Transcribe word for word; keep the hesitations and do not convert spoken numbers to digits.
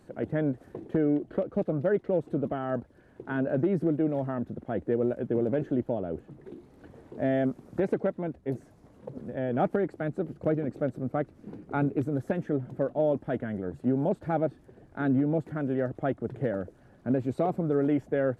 I tend to cut them very close to the barb, and uh, these will do no harm to the pike. They will, they will eventually fall out. Um, this equipment is uh, not very expensive, it's quite inexpensive in fact, and is an essential for all pike anglers. You must have it, and you must handle your pike with care. And as you saw from the release there,